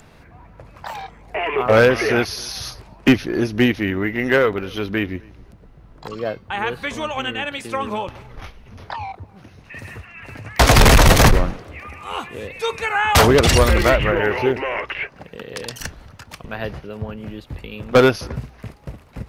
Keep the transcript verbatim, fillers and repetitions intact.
Uh, it's, it's, beef, it's beefy. We can go, but it's just beefy. We got I have visual on an enemy stronghold. Yeah. Oh, we got this one in the back right here too. Yeah. I'm gonna head to the one you just pinged. But it's